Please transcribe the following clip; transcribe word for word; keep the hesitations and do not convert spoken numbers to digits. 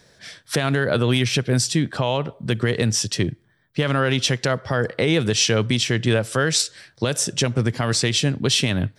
founder of the Leadership Institute called the Grit Institute. If you haven't already checked out part A of the show, be sure to do that first. Let's jump into the conversation with Shannon.